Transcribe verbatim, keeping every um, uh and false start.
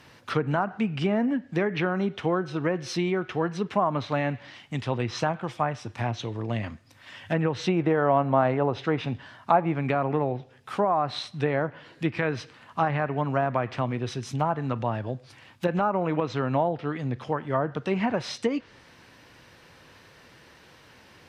could not begin their journey towards the Red Sea or towards the Promised Land until they sacrificed the Passover lamb. And you'll see there on my illustration, I've even got a little cross there because I had one rabbi tell me this, it's not in the Bible, that not only was there an altar in the courtyard, but they had a stake